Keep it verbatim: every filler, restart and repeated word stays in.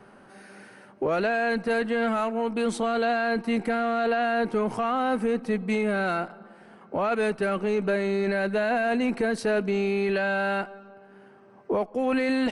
ولا تجهر بصلاتك ولا تخافت بها وابتغ بين ذلك سبيلا وقل